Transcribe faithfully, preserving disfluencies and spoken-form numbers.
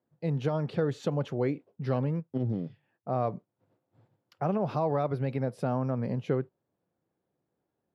and John carries so much weight drumming. Mm-hmm. Uh, I don't know how Rob is making that sound on the intro.